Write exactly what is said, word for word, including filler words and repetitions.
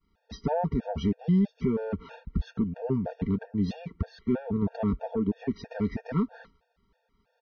Simple, je dis que, parce que bon, bah, il y a de la musique, parce qu'on entend les paroles dessus, et cetera, et cetera.